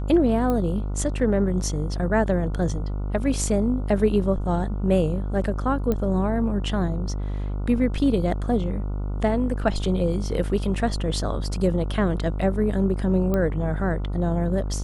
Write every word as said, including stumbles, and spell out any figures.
In reality, such remembrances are rather unpleasant. Every sin, every evil thought may, like a clock with alarm or chimes, be repeated at pleasure. Then the question is if we can trust ourselves to give an account of every unbecoming word in our heart and on our lips.